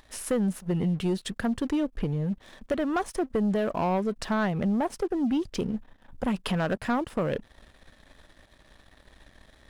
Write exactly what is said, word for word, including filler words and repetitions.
since been induced to come to the opinion that it must have been there all the time and must have been beating, but I cannot account for it.